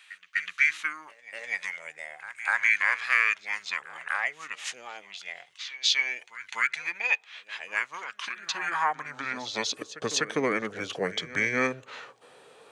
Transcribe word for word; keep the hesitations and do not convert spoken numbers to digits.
And to be fair, all of them are long. I mean, I've had ones that were an hour to four hours long. So, I'm breaking them up. However, I couldn't tell you how many videos this particular interview is going to be in.